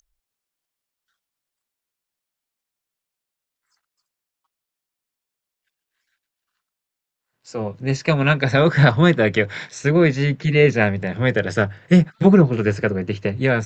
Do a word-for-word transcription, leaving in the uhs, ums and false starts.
そう。で、しかもなんかさ、僕が褒めたわけよ。すごい字綺麗じゃんみたいな褒めたらさ、え、僕のことですかとか言ってきて、いや、